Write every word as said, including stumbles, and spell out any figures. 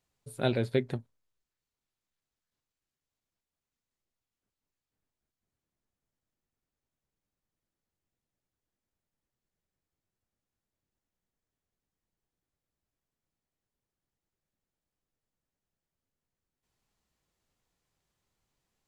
al respecto.